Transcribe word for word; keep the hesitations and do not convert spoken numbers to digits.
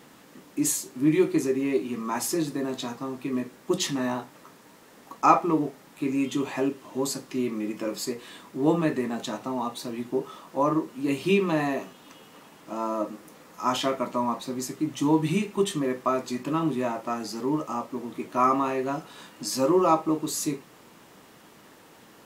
इस वीडियो के ज़रिए ये मैसेज देना चाहता हूँ कि मैं कुछ नया आप लोगों के लिए जो हेल्प हो सकती है मेरी तरफ से वो मैं देना चाहता हूँ आप सभी को। और यही मैं आ, आशा करता हूँ आप सभी से कि जो भी कुछ मेरे पास जितना मुझे आता है ज़रूर आप लोगों के काम आएगा, ज़रूर आप लोग उससे